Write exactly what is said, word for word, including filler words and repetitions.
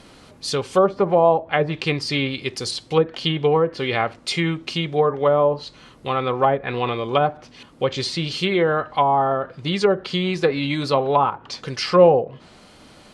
So first of all, as you can see, it's a split keyboard. So you have two keyboard wells, one on the right and one on the left. What you see here are, these are keys that you use a lot. Control,